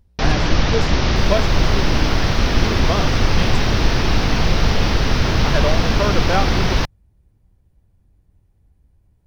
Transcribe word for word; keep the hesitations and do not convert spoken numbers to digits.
Listen, the question is really, you must answer. I had only heard about you before.